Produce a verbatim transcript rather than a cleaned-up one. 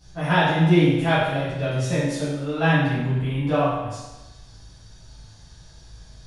I had indeed calculated our descent so that the landing would be in darkness.